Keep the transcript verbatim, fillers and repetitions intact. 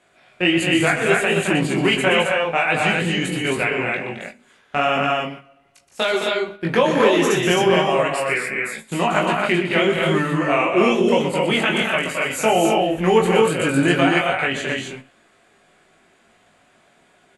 It's exactly the same tools in retail uh, as you can use to build out your content. Um, so, so the goal really is to build on our experience, to not have to go through uh, all the problems that we had to face and solve in order to deliver an application